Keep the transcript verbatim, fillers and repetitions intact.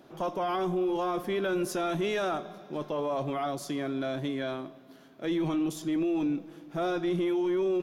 قطعه غافلا ساهيا وطواه عاصيا لاهيا. أيها المسلمون، هذه غيوم